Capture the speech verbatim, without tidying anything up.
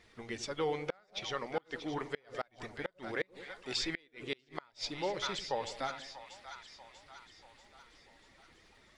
lunghezza d'onda, ci sono molte curve a varie temperature e si vede che il massimo si sposta